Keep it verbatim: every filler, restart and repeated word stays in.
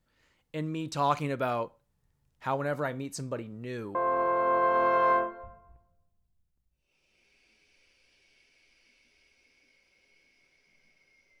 and me talking about how whenever I meet somebody new,